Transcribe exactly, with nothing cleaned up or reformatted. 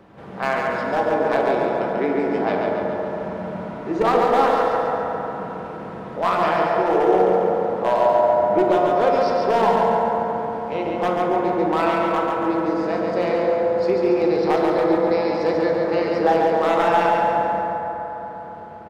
And small heavy breathing heavy. These are fast. One has to uh, become very strong in controlling the mind, controlling the senses, sitting in a solitary place, sacred place like Maharaj.